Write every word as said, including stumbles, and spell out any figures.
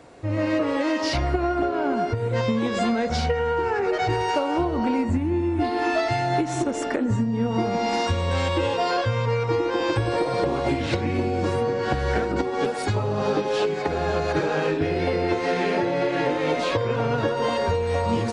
Невзначай того гляди и соскользнет. Вот и жизнь, как будто с пальчика колечко.